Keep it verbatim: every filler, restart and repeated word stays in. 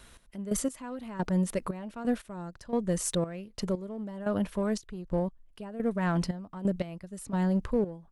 And this is how it happens that Grandfather Frog told this story to the little meadow and forest people gathered around him on the bank of the Smiling Pool.